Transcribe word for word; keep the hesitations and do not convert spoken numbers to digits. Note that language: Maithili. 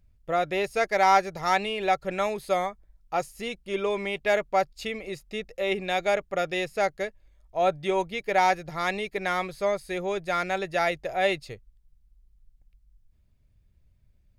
प्रदेशक राजधानी लखनउसँ अस्सी किलोमीटर पच्छिम स्थित एहि नगर प्रदेशक औद्योगिक राजधानीक नामसँ सेहो जानल जाइत अछि।